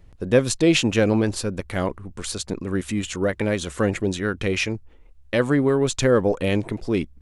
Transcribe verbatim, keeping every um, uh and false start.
"The devastation, gentlemen," said the Count, who persistently refused to recognize the Frenchman's irritation. "Everywhere was terrible and complete.